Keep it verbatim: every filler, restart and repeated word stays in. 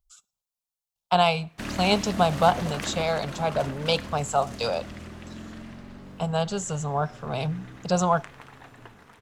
And I planted my butt in the chair and tried to make myself do it. And that just doesn't work for me. It doesn't work